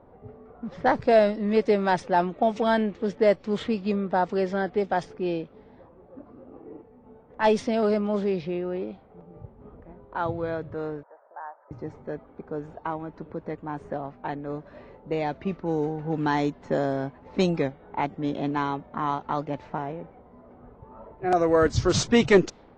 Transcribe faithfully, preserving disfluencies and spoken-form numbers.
Ça que je mette masque là, je comprends pour des tout filles qui ne me pas présenter parce que Haïtiens ont mauvais jeu, oui. I wear those masks just that because I want to protect myself. I know there are people who might uh, finger at me and I'll, I'll, I'll get fired. In other words, for speaking